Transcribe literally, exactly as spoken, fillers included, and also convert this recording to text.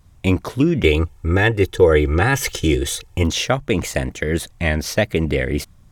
including mandatory mask use in shopping centers and secondary